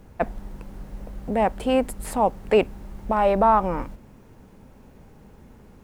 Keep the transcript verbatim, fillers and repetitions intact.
แบบแบบที่สอบติดไปบ้างอะ